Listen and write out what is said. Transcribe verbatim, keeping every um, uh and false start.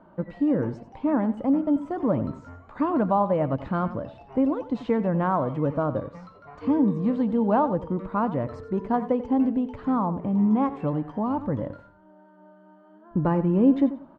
their peers, parents, and even siblings. Proud of all they have accomplished, they like to share their knowledge with others. Tens usually do well with group projects because they tend to be calm and naturally cooperative. By the age of